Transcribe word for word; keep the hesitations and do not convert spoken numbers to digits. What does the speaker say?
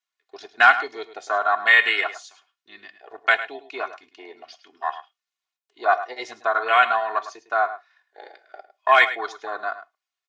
kun sit näkyvyyttä saadaan mediassa, niin rupeaa tukijatkin kiinnostumaan. Ja ei sen tarvitse aina olla sitä aikuisten